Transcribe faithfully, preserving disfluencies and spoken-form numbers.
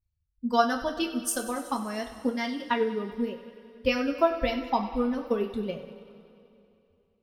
গণপতি উৎসৱৰ সময়ত সোণালী আৰু ৰঘুৱে তেওঁলোকৰ প্ৰেম সম্পূৰ্ণ কৰি তোলে।